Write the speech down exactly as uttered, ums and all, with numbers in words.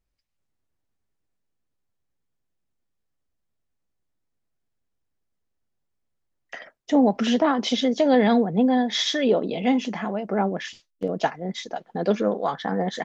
就我不知道，其实这个人我那个室友也认识他，我也不知道我室友咋认识的，可能都是网上认识。